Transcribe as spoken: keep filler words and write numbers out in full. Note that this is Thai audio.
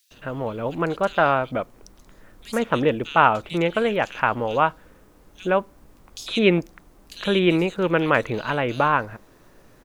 หาหมอแล้วมันก็จะแบบไม่สำเร็จหรือเปล่าทีนี้ก็เลยอยากถามหมอว่าแล้วคลีนคลีนนี่คือมันหมายถึงอะไรบ้างครับ